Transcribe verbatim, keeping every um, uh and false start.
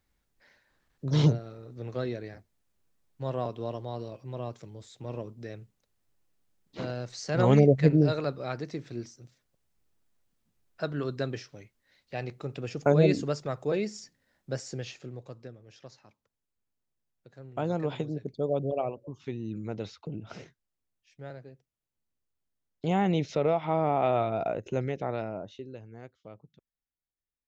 فبنغير يعني، مرة أقعد ورا، مرة أقعد في النص، مرة قدام. آه في هو انا الثانوي كان الوحيد أغلب قعدتي في الس... قبل قدام بشوية، يعني كنت بشوف انا كويس وبسمع كويس، بس مش في المقدمة، مش راس حرب، فكان انا مكان الوحيد اللي مزعج. كنت بقعد ورا على طول في المدرسه كلها. اشمعنى كده؟ يعني بصراحه اتلميت على شله هناك فكنت